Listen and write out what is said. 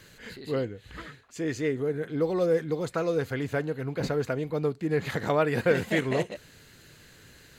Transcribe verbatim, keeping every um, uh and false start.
Sí, sí. Bueno, sí, sí. Bueno, luego, lo de, luego está lo de feliz año, que nunca sabes también cuándo tienes que acabar ya de decirlo.